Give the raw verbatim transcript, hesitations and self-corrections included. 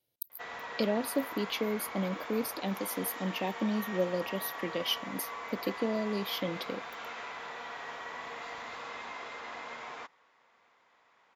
It also features an increased emphasis on Japanese religious traditions, particularly Shinto.